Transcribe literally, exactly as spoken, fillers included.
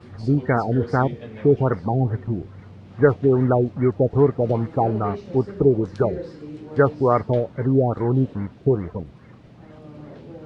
दिनका अनुसार शेखर बाँझ थिए, जसले उनलाई यो कठोर कदम चाल्न उत्प्रेरित गर्यो, जसको अर्थ रिया रोनीकी छोरी हुन्।